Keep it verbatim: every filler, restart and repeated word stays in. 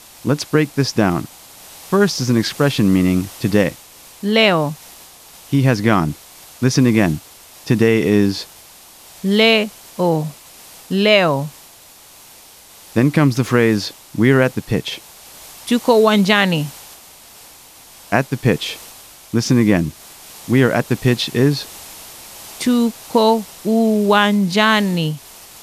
Let's break this down. First is an expression meaning today. Leo. He has gone. Listen again. Today is Leo. Leo. Then comes the phrase, we're at the pitch. Tuko uwanjani. At the pitch. Listen again. We are at the pitch is Tuko uwanjani.